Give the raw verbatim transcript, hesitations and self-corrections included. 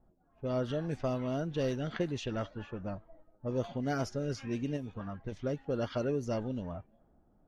شوهرجان میفرمایند جدیدا خیلی شلخته شدم و به خونه اصلا رسیدگی نمی کنم. طفلک بالاخره به زبون اومد.